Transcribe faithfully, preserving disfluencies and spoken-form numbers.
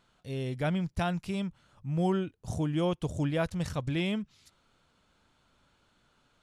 גם עם טנקים מול חוליות או חוליית מחבלים.